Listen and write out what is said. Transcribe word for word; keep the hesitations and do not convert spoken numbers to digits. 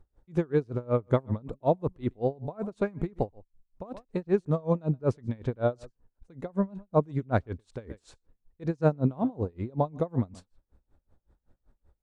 Neither is it a government of the people by the same people, but it is known and designated as the government of the United States. It is an anomaly among governments.